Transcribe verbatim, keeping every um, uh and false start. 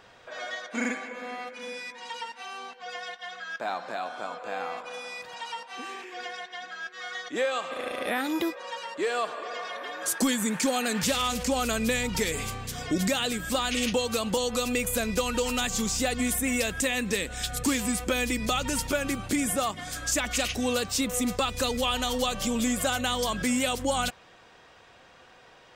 Pow, pow, pow, pow. Yeah. Randu. Yeah. Squeeze nkiwa na njaa, nkiwa na nenge. Ugali flani, mboga mboga, mix and dondo, na shushia juisi ya tende. Squeeze spendi burger, spendi pizza. Shacha kula chips mpaka wana wakiuliza, na wambia bwana